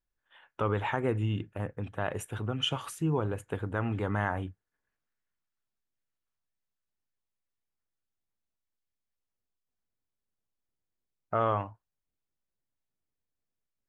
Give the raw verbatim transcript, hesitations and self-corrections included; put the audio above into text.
طب الحاجة دي آه، انت استخدام شخصي ولا استخدام جماعي؟ اه.